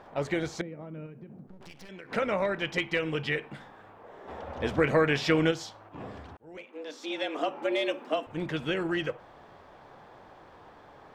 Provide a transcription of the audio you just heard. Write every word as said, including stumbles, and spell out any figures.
I was gonna say on uh, difficulty ten, they're kind of hard to take down legit, as Bret Hart has shown us. We're waiting to see them huffing and puffing because they're real.